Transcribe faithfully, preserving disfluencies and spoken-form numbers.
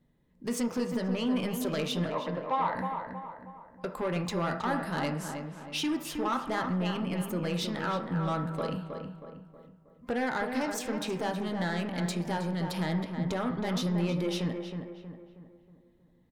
This includes the main installation over the bar. According to our archives, she would swap that main installation out monthly. But our archives from two thousand nine and two thousand ten don't mention the addition